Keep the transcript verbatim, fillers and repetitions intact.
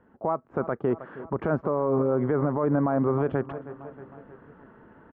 wkładce takiej, bo często Gwiezdne Wojny mają zazwyczaj